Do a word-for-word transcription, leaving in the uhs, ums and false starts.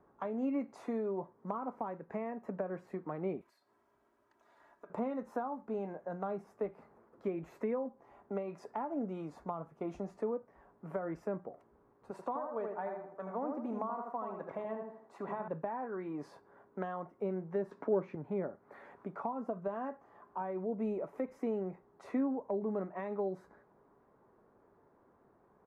I needed to modify the pan to better suit my needs. The pan itself, being a nice thick gauge steel, makes adding these modifications to it very simple. To start with, I am going to be modifying the pan to have the batteries mount in this portion here. Because of that, I will be affixing two aluminum angles